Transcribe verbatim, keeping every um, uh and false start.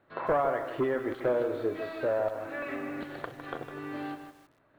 product here because it's uh,